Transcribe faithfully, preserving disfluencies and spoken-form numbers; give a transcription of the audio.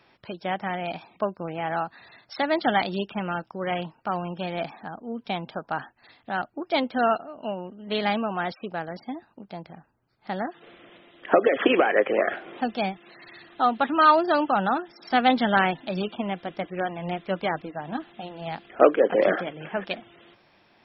ဖိတ်ကြားထားတဲ့ပုဂ္ဂိုလ်တွေကတော့ seven July အရေးခင်မှာကိုယ်တိုင်ပါဝင်ခဲ့တဲ့ဦးတင်ထွဋ်ပါ။ဦးတင်ထွဋ်ဟိုလေလိုင်းပေါ်မှာရှိပါလားဆရာဦးတင်ထွဋ် Hello ဟုတ်ကဲ့ရှိပါတယ်ခင်ဗျာဟုတ်ကဲ့ဟိုပထမအဆုံးပေါ့နော် seven July အရေးခင်နဲ့ပတ်သက်ပြီးတော့နည်းနည်းပြောပြပေးပါနော်အဲ့ဒီနေ့ကဟုတ်ကဲ့ခင်ဗျာဟုတ်ကဲ့ဟုတ်ကဲ့